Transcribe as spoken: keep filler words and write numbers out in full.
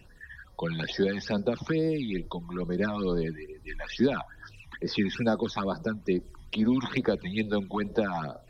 con la ciudad de Santa Fe y el conglomerado de, de, de la ciudad. Es decir, es una cosa bastante quirúrgica teniendo en cuenta